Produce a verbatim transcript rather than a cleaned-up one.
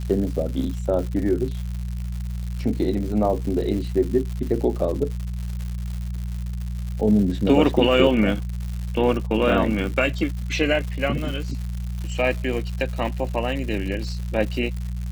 sitemiz var. Bir iki saat yürüyoruz. Çünkü elimizin altında erişilebilir. Bir tek o kaldı. Onun dışında doğru kolay olmuyor. Doğru kolay yani. Olmuyor. Belki bir şeyler planlarız. Müsait bir vakitte kampa falan gidebiliriz. Belki